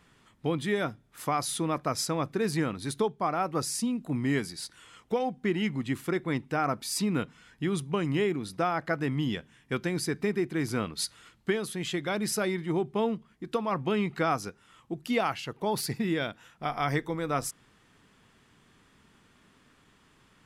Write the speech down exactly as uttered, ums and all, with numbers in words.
Bom dia, faço natação há treze anos. Estou parado há cinco meses. Qual o perigo de frequentar a piscina e os banheiros da academia? Eu tenho setenta e três anos. Penso em chegar e sair de roupão e tomar banho em casa. O que acha? Qual seria a, a recomendação?